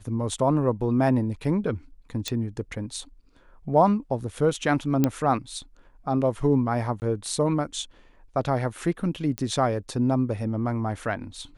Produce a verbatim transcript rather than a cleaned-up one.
the most honourable men in the kingdom," continued the prince, "one of the first gentlemen of France, and of whom I have heard so much that I have frequently desired to number him among my friends.